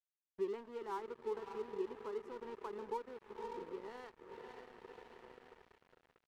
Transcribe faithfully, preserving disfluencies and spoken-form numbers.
விலங்கியல் ஆய்வுக்கூடத்தில் எலி பரிசோதனை பண்ணும்போது